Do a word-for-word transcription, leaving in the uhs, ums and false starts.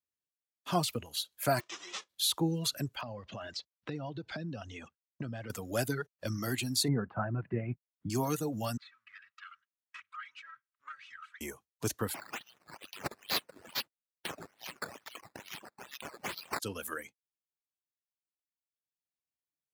Hospitals, factories, schools, and power plants, they all depend on you. No matter the weather, emergency, or time of day, you're the ones who get it done. At Grainger, we're here for you with professional delivery.